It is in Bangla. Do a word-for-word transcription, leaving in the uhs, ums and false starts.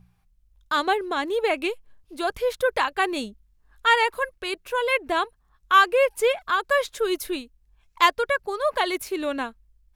আমার মানিব্যাগে যথেষ্ট টাকা নেই, আর এখন পেট্রোলের দাম আগের চেয়ে আকাশ ছুঁই ছুঁই। এতটা কোনোকালে ছিল না।